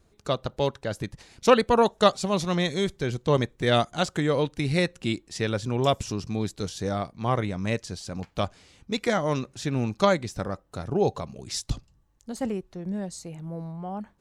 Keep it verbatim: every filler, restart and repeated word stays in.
kautta podcastit. Se oli Porokka, Savon Sanomien yhteisötoimittaja. Äsken jo oltiin hetki siellä sinun lapsuusmuistossa ja marjametsässä, mutta mikä on sinun kaikista rakkain ruokamuisto? No se liittyy myös siihen mummoon.